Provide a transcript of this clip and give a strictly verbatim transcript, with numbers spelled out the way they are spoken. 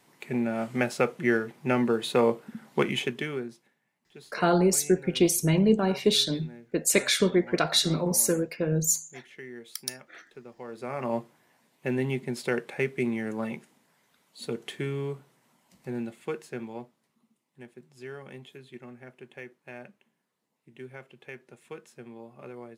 can uh, mess up your numbers. So what you should do is just... Kalis reproduce mainly by fission, but sexual reproduction also occurs. Make sure you're snapped to the horizontal, and then you can start typing your length. So two, and then the foot symbol, and if it's zero inches, you don't have to type that. You do have to type the foot symbol, otherwise